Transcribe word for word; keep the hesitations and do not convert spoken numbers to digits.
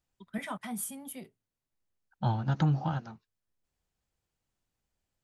我很少看新剧。哦，那动画呢？